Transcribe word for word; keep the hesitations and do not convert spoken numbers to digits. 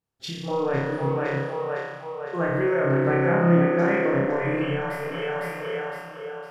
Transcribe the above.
She's more like, more like, more like, more like, like really, like, like, I'm like, like, like, like, like,